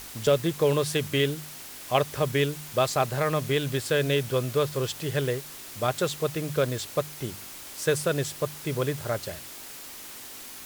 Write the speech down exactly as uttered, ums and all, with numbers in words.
ଯଦି କୌଣସି ବିଲ୍, ଅର୍ଥ ବିଲ୍ ବା ସାଧାରଣ ବିଲ୍ ବିଷୟ ନେଇ ଦ୍ୱନ୍ଦ୍ୱ ସୃଷ୍ଟି ହେଲେ ବାଚସ୍ପତିଙ୍କ ନିଷ୍ପତ୍ତି ଶେଷ ନିଷ୍ପତ୍ତି ବୋଲି ଧରାଯାଏ ।